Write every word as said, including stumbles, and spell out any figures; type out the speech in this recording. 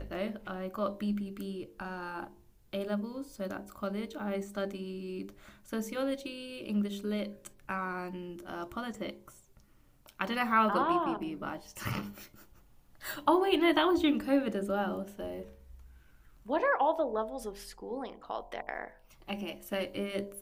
though. I got B B B at A levels, so that's college. I studied sociology, English lit, and uh, politics. I don't know how I got oh. B B B, but I just... Oh wait, no, that was during COVID as well, so... What are all the levels of schooling called there? Okay, so it's